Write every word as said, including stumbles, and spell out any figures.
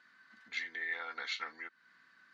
Guinea national music.